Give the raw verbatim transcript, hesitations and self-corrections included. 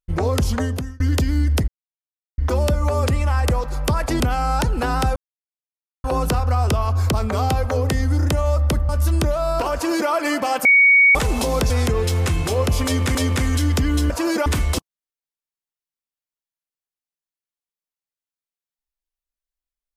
Больше не прилетит. Кто его не найдет, патина, она его забрала, она его не вернет, пацана. Потеряли пацана, больше идет, больше не прилетит. Потеряли.